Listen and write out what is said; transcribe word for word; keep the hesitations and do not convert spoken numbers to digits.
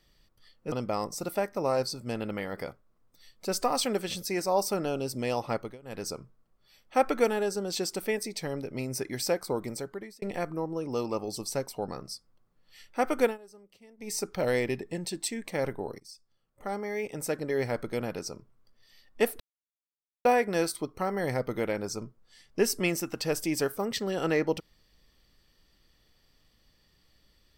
an imbalance that affect the lives of men in America. Testosterone deficiency is also known as male hypogonadism. Hypogonadism is just a fancy term that means that your sex organs are producing abnormally low levels of sex hormones. Hypogonadism can be separated into two categories, primary and secondary hypogonadism. If diagnosed with primary hypogonadism, this means that the testes are functionally unable to